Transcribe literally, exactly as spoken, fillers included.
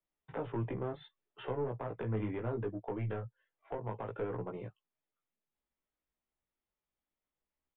Estas últimas, solo la parte meridional de Bucovina forma parte de Rumanía.